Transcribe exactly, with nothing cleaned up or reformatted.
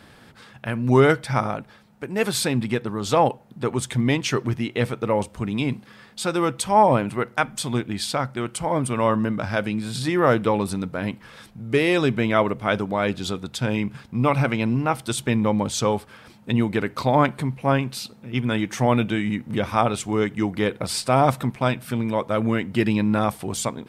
and worked hard, but never seemed to get the result that was commensurate with the effort that I was putting in. So there were times where it absolutely sucked. There were times when I remember having zero dollars in the bank, barely being able to pay the wages of the team, not having enough to spend on myself, and you'll get a client complaint. Even though you're trying to do your hardest work, you'll get a staff complaint feeling like they weren't getting enough or something.